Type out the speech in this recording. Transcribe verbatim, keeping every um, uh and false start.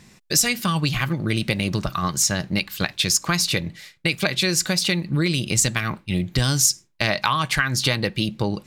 But so far, we haven't really been able to answer Nick Fletcher's question. Nick Fletcher's question really is about, you know, does uh, are transgender people